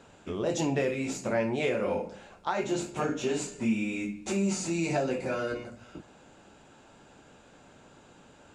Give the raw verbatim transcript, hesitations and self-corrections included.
Legendary Straniero. I just purchased the T C Helicon